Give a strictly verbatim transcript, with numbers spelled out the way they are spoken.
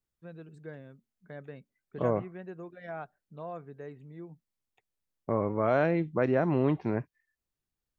Os vendedores ganham, ganham bem. Porque eu já Ó, vi vendedor ganhar nove, dez mil. ó, vai variar muito, né?